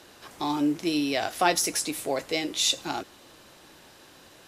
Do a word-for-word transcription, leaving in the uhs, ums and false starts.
on the uh, five sixty-fourth inch uh,